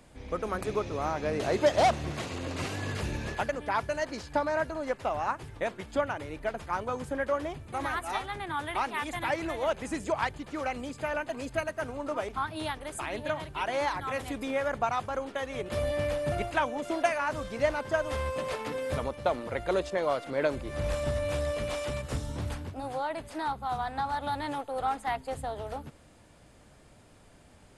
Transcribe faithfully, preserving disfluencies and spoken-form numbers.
కొట్టు మంచి కొట్టు గది అయిపోయి అంటే నువ్వు క్యాప్టెన్ అయితే ఇష్టమైనట్టు నువ్వు చెప్తావా ఏ పిచ్చోడా నేను ఇక్కడ కామ్ గా కూర్చునేటోడిని నీ style this is your attitude and నీ స్టైల్ అంటే నీ స్టైల్ లెక్క నువ్వు ఉండు భయ్ సాయంత్రం అరే అగ్రెసివ్ బిహేవియర్ బరాబర్ ఉంటది ఇట్లా కూర్చుంటే కాదు ఇదే నచ్చదు ఇట్లా మొత్తం రెక్కలు వచ్చినాయి కావచ్చు మేడం కి నువ్వు వర్డ్ ఇచ్చిన ఒక వన్ అవర్ లోనే నువ్వు టూ రౌండ్స్ యాక్ట్ చేసావు చూడు